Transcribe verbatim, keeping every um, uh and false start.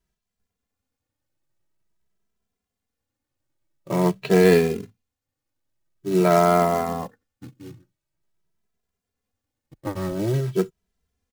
Ok. La... A ver, yo